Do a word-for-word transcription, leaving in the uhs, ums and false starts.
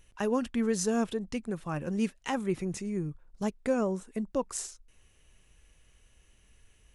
I won't be reserved and dignified and leave everything to you, like girls in books.